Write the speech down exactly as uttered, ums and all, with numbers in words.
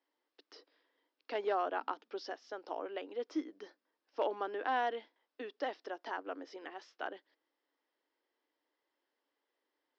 kan göra att processen tar längre tid. För om man nu är ute efter att tävla med sina hästar,